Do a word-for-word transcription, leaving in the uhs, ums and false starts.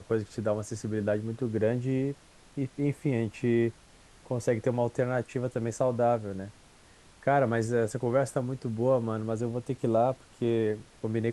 coisa que te dá uma acessibilidade muito grande e, e, enfim, a gente consegue ter uma alternativa também saudável, né? Cara, mas essa conversa tá muito boa, mano, mas eu vou ter que ir lá porque combinei